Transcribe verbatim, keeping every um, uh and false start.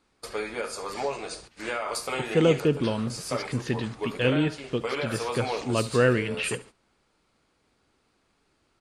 Philo Biblons is considered the earliest book to discuss librarianship.